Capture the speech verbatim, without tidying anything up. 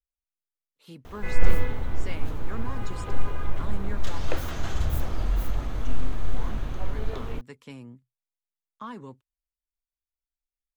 He burst in, saying, "Your Majesty, I am your brother." "What do you want?" replied the king. "I will